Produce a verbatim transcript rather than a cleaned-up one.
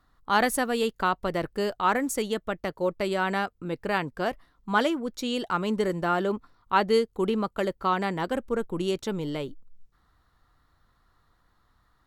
அரசவையைக் காப்பதற்கு அரண் செய்யப்பட்ட கோட்டையான மெக்ரான்கர் மலை உச்சியில் அமைந்திருந்தாலும், அது குடிமக்களுக்கான நகர்ப்புற குடியேற்றம் இல்லை.